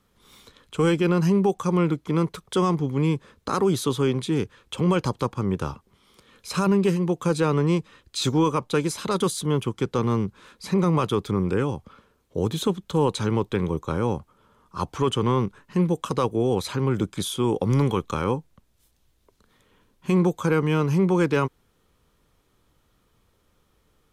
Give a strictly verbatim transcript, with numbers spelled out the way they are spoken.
저에게는 행복함을 느끼는 특정한 부분이 따로 있어서인지 정말 답답합니다. 사는 게 행복하지 않으니 지구가 갑자기 사라졌으면 좋겠다는 생각마저 드는데요. 어디서부터 잘못된 걸까요? 앞으로 저는 행복하다고 삶을 느낄 수 없는 걸까요? 행복하려면 행복에 대한